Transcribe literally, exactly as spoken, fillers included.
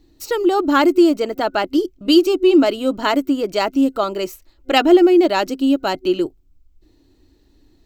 రాష్ట్రంలో Bharatiya Janata party, BJP మరియు భారతీయ జాతీయ కాంగ్రెస్ ప్రబలమైన రాజకీయ పార్టీలు.